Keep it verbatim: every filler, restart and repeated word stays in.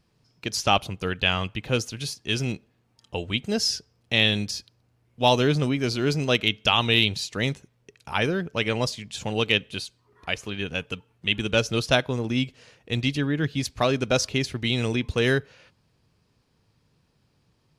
get stops on third down, because there just isn't a weakness. And while there isn't a weakness, there isn't like a dominating strength either. Like, unless you just want to look at just isolated at the maybe the best nose tackle in the league, and D J Reader, he's probably the best case for being an elite player.